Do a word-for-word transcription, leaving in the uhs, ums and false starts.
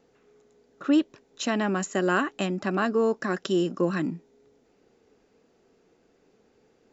Crepe, Chana Masala and Tamago Kake Gohan.